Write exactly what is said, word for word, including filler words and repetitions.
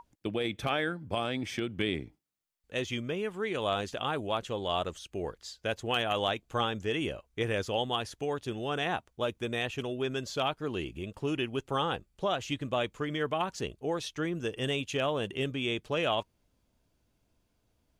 The way tire buying should be. As you may have realized, I watch a lot of sports. That's why I like Prime Video. It has all my sports in one app, like the National Women's Soccer League, included with Prime. Plus, you can buy Premier Boxing or stream the N H L and N B A playoffs.